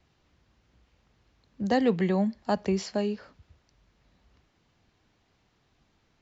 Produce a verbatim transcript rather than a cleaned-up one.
да люблю а ты своих